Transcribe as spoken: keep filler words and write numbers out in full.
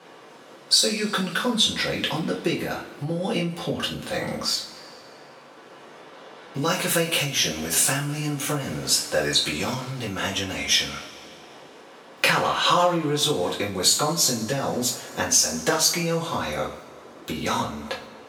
so you can concentrate on the bigger, more important things. Like a vacation with family and friends that is beyond imagination. Kalahari Resort in Wisconsin Dells and Sandusky, Ohio. Beyond